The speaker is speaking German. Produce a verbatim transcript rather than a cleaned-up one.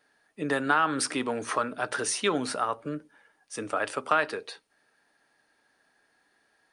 in der Namensgebung von Adressierungsarten sind weit verbreitet.